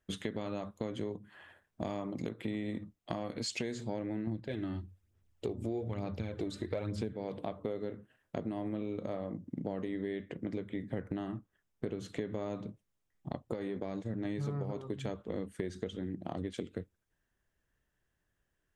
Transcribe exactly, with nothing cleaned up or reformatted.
उसके बाद आपका जो अ, मतलब कि अ, स्ट्रेस हार्मोन होते हैं ना, तो वो बढ़ाता है, तो उसके कारण से बहुत आपका अगर एबनॉर्मल अ, बॉडी वेट मतलब कि घटना, फिर उसके बाद आपका ये बाल झड़ना, ये सब हाँ, बहुत हाँ, कुछ हाँ। आप फेस कर रहे हैं आगे चलकर।